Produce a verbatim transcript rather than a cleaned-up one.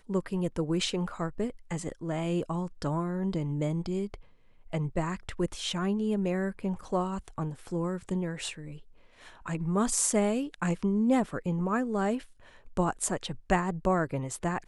looking at the wishing carpet as it lay all darned and mended and backed with shiny American cloth on the floor of the nursery. I must say I've never in my life bought such a bad bargain as that